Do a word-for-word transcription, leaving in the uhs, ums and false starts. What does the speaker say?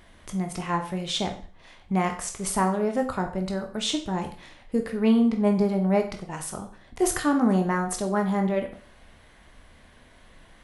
maintenance to have for his ship. Next, the salary of the carpenter or shipwright, who careened, mended, and rigged the vessel. This commonly amounts to one hundred